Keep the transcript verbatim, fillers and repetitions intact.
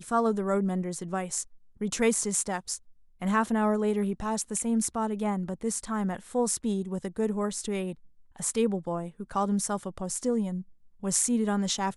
He followed the road mender's advice, retraced his steps, and half an hour later he passed the same spot again, but this time at full speed with a good horse to aid. A stable boy, who called himself a postilion, was seated on the shaft